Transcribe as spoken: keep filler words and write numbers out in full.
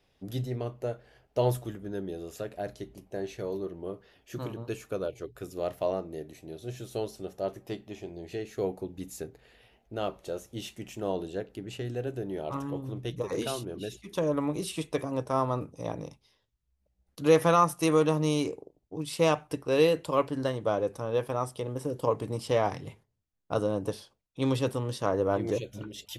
Gideyim hatta dans kulübüne mi yazılsak erkeklikten şey olur mu? Şu Hı hı. kulüpte şu kadar çok kız var falan diye düşünüyorsun. Şu son sınıfta artık tek düşündüğüm şey şu okul bitsin. Ne yapacağız? İş güç ne olacak gibi şeylere dönüyor artık. Okulun Aynen. pek Ya tadı iş, kalmıyor. iş Mes güç ayarlamak, iş güç de kanka tamamen yani referans diye böyle hani o şey yaptıkları torpilden ibaret. Hani referans kelimesi de torpilin şey hali. Adı nedir? Yumuşatılmış hali bence. Yumuşatılmış